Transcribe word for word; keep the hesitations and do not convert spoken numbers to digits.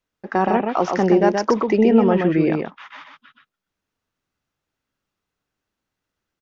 càrrec als candidats que obtinguin la majoria.